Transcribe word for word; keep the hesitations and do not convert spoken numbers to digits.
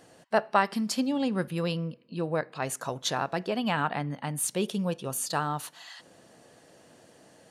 But by continually reviewing your workplace culture, by getting out and, and speaking with your staff,